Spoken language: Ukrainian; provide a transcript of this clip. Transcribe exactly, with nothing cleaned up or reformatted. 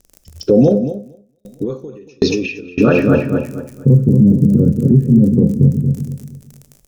Тому, виходячи з вищих значень, рішення просто